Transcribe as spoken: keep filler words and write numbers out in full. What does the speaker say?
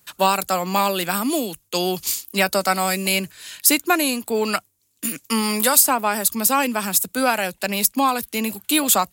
vartalon malli vähän muuttuu. Ja tota noin niin, sit mä niin kuin mm, jossain vaiheessa, kun mä sain vähän sitä pyöreyttä, niin sit mua alettiin niin kuin kiusaa